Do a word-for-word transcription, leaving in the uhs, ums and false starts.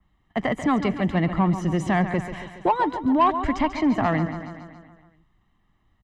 It's no different when it comes to the circus. What, what protections are in